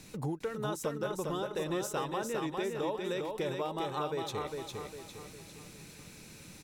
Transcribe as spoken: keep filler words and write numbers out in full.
ઘૂંટણના સંદર્ભમાં તેને સામાન્ય રીતે ડોગલેગ કહેવામાં આવે છે.